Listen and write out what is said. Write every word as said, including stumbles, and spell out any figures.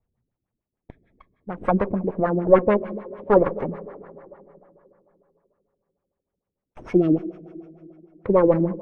Bastante complejidad, un golpe fuerte. Sí, pero bueno.